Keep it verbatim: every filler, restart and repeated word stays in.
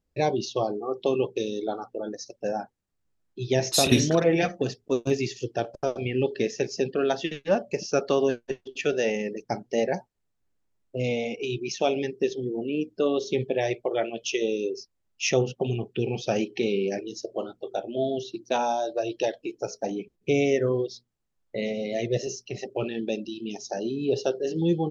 era visual, ¿no? Todo lo que la naturaleza te da. Y ya estando en Sí, Morelia, pues puedes disfrutar también lo que es el centro de la ciudad, que está todo hecho de, de cantera, eh, y visualmente es muy bonito, siempre hay por la noche shows como nocturnos ahí que alguien se pone a tocar música, hay que artistas callejeros, eh, hay veces que se ponen vendimias ahí, o sea, es muy